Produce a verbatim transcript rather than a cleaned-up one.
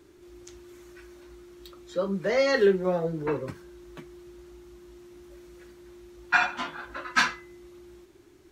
Something badly wrong with them.